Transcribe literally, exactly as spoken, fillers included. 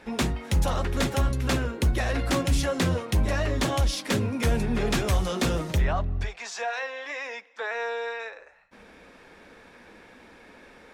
Tatlı tatlı gel konuşalım, gel de aşkın gönlünü alalım. Yap bir güzellik be.